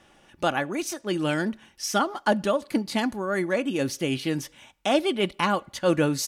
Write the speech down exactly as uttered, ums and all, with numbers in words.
But I recently learned some adult contemporary radio stations edited out Toto's